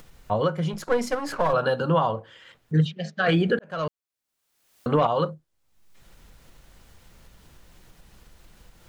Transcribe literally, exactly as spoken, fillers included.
aula que a gente se conheceu em escola, né? Dando aula. Eu tinha saído daquela dando aula.